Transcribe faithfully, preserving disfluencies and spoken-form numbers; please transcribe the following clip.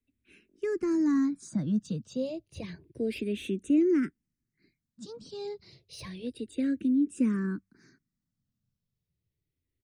又到了小月姐姐讲故事的时间啦！今天小月姐姐要给你讲